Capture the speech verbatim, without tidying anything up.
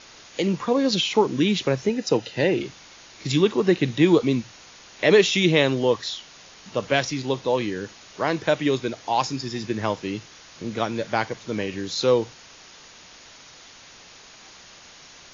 and he probably has a short leash, but I think it's okay. Because you look at what they can do. I mean, Emmett Sheehan looks the best he's looked all year. Ryan Pepio's been awesome since he's been healthy and gotten back up to the majors. So